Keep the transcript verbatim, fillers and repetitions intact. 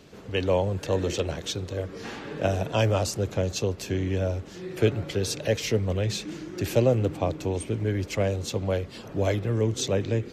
Be long until there's an accident there. Uh, I'm asking the council to uh, put in place extra monies to fill in the potholes, but maybe try in some way widen the road slightly.